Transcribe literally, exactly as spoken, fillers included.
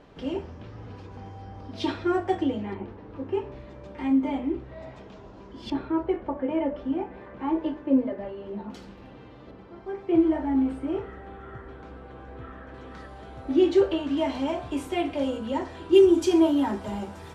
Okay, यहाँ तक लेना है। ओके, एंड देन यहाँ पे पकड़े रखिए एंड एक पिन लगाइए यहाँ। और पिन लगाने से ये जो एरिया है, इस साइड का एरिया, ये नीचे नहीं आता है।